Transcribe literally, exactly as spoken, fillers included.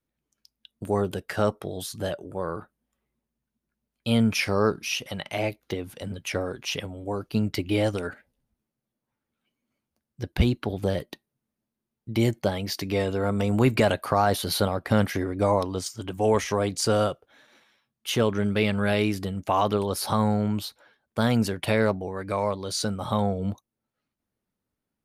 were the couples that were in church and active in the church and working together. The people that did things together. I mean, we've got a crisis in our country regardless. The divorce rate's up, children being raised in fatherless homes. Things are terrible regardless in the home.